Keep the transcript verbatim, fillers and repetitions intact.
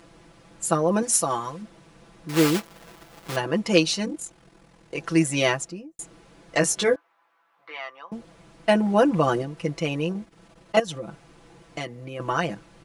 Solomon's Song, Ruth, Lamentations, Ecclesiastes, Esther, Daniel, and one volume containing Ezra and Nehemiah.